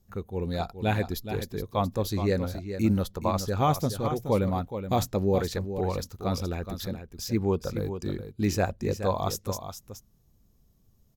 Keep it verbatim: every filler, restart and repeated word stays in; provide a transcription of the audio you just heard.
näkökulmia lähetystyöstä, joka on tosi hieno ja innostava asia. Haastan sinua rukoilemaan Asta Vuorisen puolesta. Kansanlähetyksen sivuilta löytyy lisää tietoa Astasta.